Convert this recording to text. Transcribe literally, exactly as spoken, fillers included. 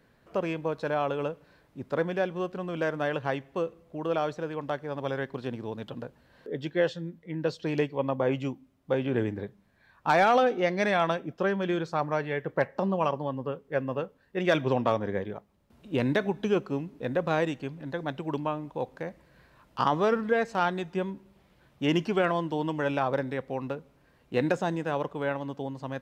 അറിയുമ്പോൾ ചില ആളുകൾ ഇത്രയും വലിയ അത്ഭുതത്തിനൊന്നും ഇല്ലായിരുന്നു, അയാൾ ഹൈപ്പ് കൂടുതൽ ആവശ്യത്തിലധികം ഉണ്ടാക്കിയതെന്ന് പലരെക്കുറിച്ച് എനിക്ക് തോന്നിയിട്ടുണ്ട്. എഡ്യൂക്കേഷൻ ഇൻഡസ്ട്രിയിലേക്ക് വന്ന ബൈജു ബൈജു രവീന്ദ്രൻ, അയാൾ എങ്ങനെയാണ് ഇത്രയും വലിയൊരു സാമ്രാജ്യമായിട്ട് പെട്ടെന്ന് വളർന്നു വന്നത് എന്നത് എനിക്ക് അത്ഭുതം ഉണ്ടാകുന്നൊരു കാര്യമാണ്. എൻ്റെ കുട്ടികൾക്കും എൻ്റെ ഭാര്യയ്ക്കും എൻ്റെ മറ്റു കുടുംബാംഗങ്ങൾക്കും ഒക്കെ അവരുടെ സാന്നിധ്യം എനിക്ക് വേണമെന്ന് തോന്നുമ്പോഴല്ല അവരെൻ്റെ ഒപ്പം ഉണ്ട്, എൻ്റെ സാന്നിധ്യം അവർക്ക് വേണമെന്ന് തോന്നുന്ന സമയത്ത്